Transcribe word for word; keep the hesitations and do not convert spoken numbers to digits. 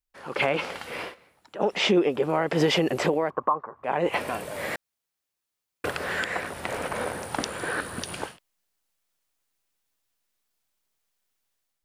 Okay? Don't shoot and give him our position until we're at the bunker. Got it? Got it.